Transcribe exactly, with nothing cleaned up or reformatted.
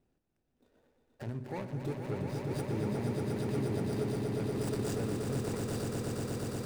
An important difference is the